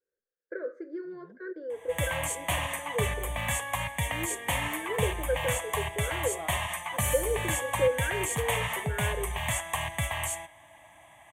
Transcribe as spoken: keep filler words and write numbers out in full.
Pronto, seguir um uhum. outro caminho, procurar um caminho no outro. E, e uma motivação pessoal, dentro do que eu mais gosto na área de